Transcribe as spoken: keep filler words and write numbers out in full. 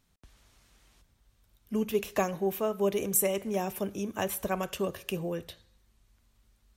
Ludwig Ganghofer wurde im selben Jahr von ihm als Dramaturg geholt.